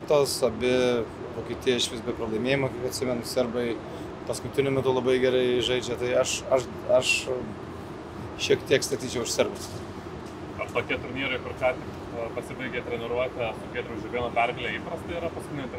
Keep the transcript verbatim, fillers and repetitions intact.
Tas abi Vokietija iš vis be pralaimėjimo, kaip atsimenu, serbai paskutiniu metu labai gerai žaidžia, tai aš, aš, aš šiek tiek statyčiau už serbus. Ar tokie turnyrai, kur ką tik pasibaigė treniruotę su Giedriaus Žibėno pergalė, įprastai yra paskutinė